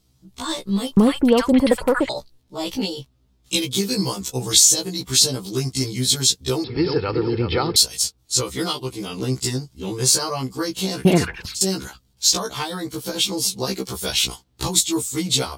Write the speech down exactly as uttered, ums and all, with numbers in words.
but might, might be open to the perfect, like me. In a given month, over seventy percent of LinkedIn users don't visit other leading job sites. So if you're not looking on LinkedIn, you'll miss out on great candidates. Sandra, start hiring professionals like a professional. Post your free job